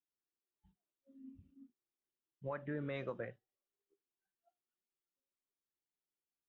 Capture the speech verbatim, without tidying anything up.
What do you make of it?